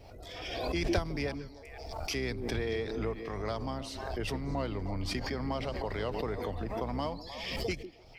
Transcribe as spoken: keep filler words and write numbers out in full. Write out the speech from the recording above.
Y también que entre los programas es uno de los municipios más aporreados por el conflicto armado y